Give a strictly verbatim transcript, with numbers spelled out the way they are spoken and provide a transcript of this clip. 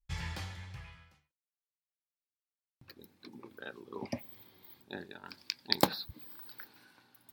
Add a little, there you are, thanks.